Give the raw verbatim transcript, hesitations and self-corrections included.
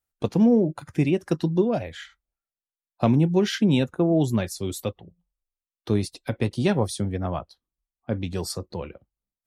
потому как ты редко тут бываешь. А мне больше нет кого узнать свою стату. То есть опять я во всем виноват? Обиделся Толя.